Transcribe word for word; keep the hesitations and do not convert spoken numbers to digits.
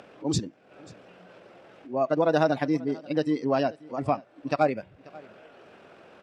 ومسلم، وقد ورد هذا الحديث بعدة روايات وألفاظ متقاربة.